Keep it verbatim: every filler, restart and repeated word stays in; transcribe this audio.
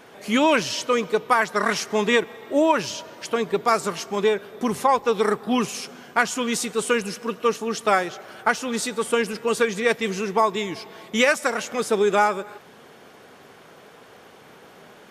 que hoje estão incapazes de responder, hoje estão incapazes de responder por falta de recursos às solicitações dos produtores florestais, às solicitações dos conselhos diretivos dos baldios. E essa responsabilidade